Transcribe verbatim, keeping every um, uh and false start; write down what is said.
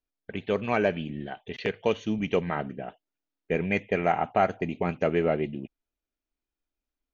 Ritornò alla villa e cercò subito Magda, per metterla a parte di quanto aveva veduto.